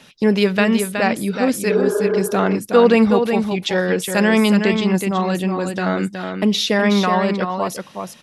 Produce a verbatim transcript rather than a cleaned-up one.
you know, the events, the events that you hosted was focused on building hopeful futures, centering indigenous knowledge and wisdom, and sharing knowledge across across